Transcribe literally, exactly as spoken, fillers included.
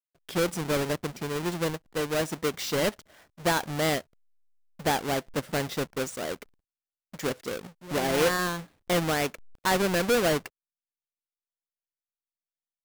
kids and growing up in teenagers, when there was a big shift, that meant that, like, the friendship was, like, drifting, yeah. right? And, like, I remember, like,